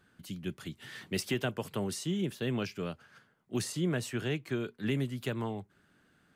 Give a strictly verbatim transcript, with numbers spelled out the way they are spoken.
de prix. Mais ce qui est important aussi, vous savez, moi je dois aussi m'assurer que les médicaments